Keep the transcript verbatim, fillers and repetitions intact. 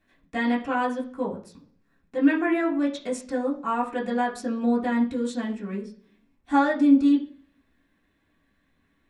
than a class of codes, the memory of which is still, after the lapse of more than two centuries, held in deep